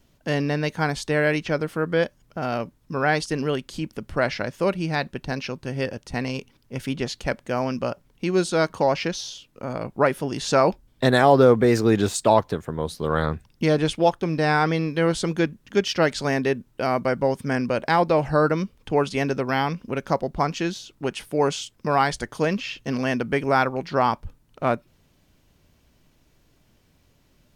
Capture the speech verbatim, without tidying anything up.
and then they kind of stared at each other for a bit. Uh, Moraes didn't really keep the pressure. I thought he had potential to hit a ten eight if he just kept going, but he was uh, cautious, uh, rightfully so. And Aldo basically just stalked him for most of the round. Yeah, just walked him down. I mean, there were some good good strikes landed uh, by both men, but Aldo hurt him towards the end of the round with a couple punches, which forced Moraes to clinch and land a big lateral drop. Uh,